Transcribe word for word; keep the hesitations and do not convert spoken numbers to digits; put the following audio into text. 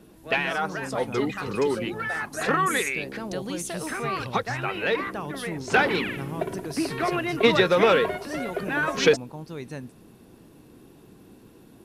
Deras otrolig, otrolig! Chodź Stanley, za nim! Idzie do nory!